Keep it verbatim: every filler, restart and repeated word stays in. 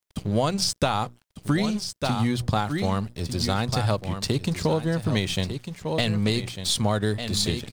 One stop, free One stop, to use platform is designed to help you take control of your information and make smarter decisions.